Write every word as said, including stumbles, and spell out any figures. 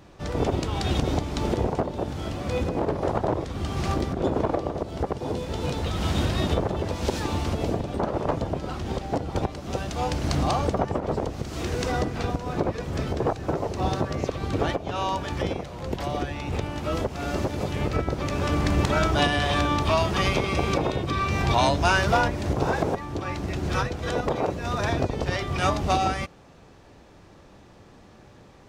All my life I've been waiting, time to be no hesitate, no fight.